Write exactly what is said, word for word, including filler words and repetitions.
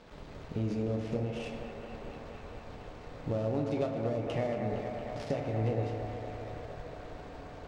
Easy, no finish. Well, once he got the red card in the second minute,